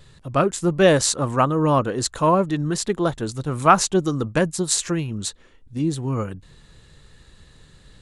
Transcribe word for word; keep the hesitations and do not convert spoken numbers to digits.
About the base of Ranarada is carved in mystic letters that are vaster than the beds of streams these words: